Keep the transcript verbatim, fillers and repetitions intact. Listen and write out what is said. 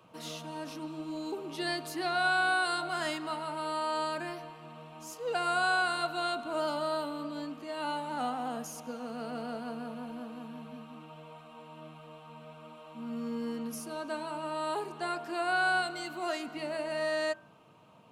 Aș ajunge cea mai mare slavă pământească, însă dar dacă mi voi pierde